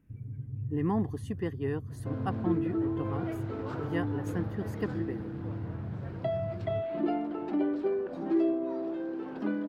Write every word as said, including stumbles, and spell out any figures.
Les membres supérieurs sont appendus au thorax via la ceinture scapulaire.